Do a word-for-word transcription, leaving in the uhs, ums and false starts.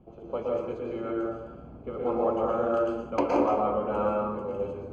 Just place this here, give it one more turn, don't allow it to go down.